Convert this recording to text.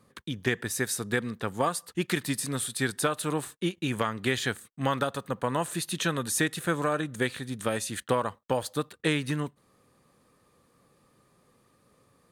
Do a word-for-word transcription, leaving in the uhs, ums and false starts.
и ДПС в съдебната власт и критици на Сотир Цацаров и Иван Гешев. Мандатът на Панов изтича на десети февруари две хиляди двадесет и втора. Постът е един от